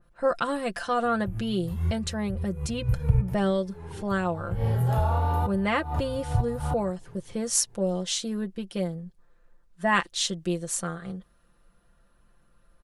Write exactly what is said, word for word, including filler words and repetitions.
Her eye caught on a bee entering a deep-belled flower. When that bee flew forth with his spoil, she would begin. That should be the sign.